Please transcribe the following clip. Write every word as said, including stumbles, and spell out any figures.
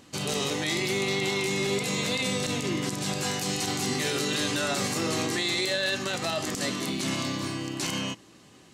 For me, good enough for me and my Bobby McGee.